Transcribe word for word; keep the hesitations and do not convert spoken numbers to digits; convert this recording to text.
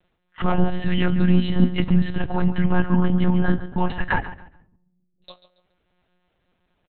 Fora del seu lloc d'origen, és més freqüent trobar-lo en llaunes o assecat.